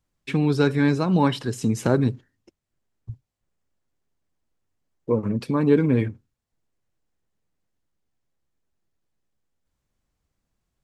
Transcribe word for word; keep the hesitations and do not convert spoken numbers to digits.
uns aviões à mostra, assim, sabe? Pô, muito maneiro mesmo.